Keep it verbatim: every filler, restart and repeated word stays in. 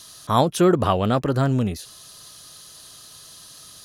हांव चड भावनाप्रधान मनीस.